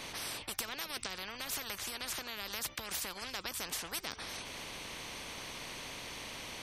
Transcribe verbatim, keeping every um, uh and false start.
y que van a votar en unas elecciones generales por segunda vez en su vida.